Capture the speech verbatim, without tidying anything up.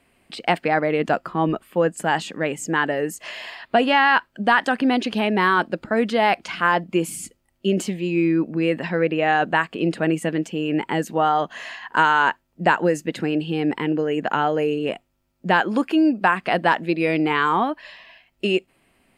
fbiradio.com forward slash race matters. But yeah, that documentary came out. The project had this interview with Heredia back in twenty seventeen as well. Uh, that was between him and Waleed Aly. That looking back at that video now, it